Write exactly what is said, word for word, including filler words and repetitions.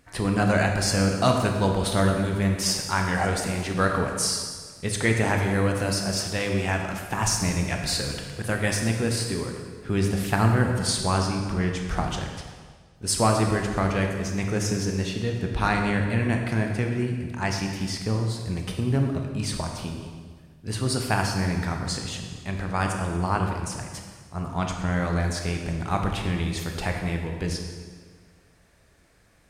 to another episode of the Global Startup Movement. I'm your host, Andrew Berkowitz. It's great to have you here with us, as today we have a fascinating episode with our guest Nicholas Stewart, who is the founder of the Swazi Bridge Project. The Swazi Bridge Project is Nicholas's initiative to pioneer internet connectivity and I C T skills in the Kingdom of Eswatini. This was a fascinating conversation and provides a lot of insight on the entrepreneurial landscape and opportunities for tech-enabled business.